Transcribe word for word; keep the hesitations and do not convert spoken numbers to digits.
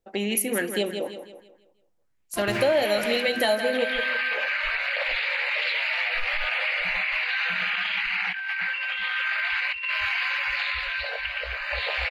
Rapidísimo el tiempo. Sobre todo de dos mil veinte a dos mil veinte.